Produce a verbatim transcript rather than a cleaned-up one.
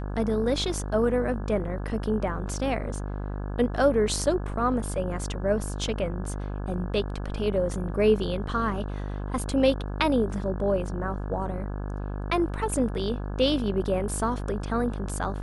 a delicious odor of dinner cooking downstairs, an odor so promising as to roast chickens and baked potatoes and gravy and pie as to make any little boy's mouth water. And presently Davy began softly telling himself